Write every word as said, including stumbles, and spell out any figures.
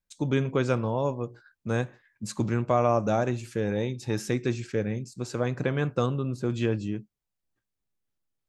descobrindo coisa nova, né? Descobrindo paladares diferentes, receitas diferentes, você vai incrementando no seu dia a dia.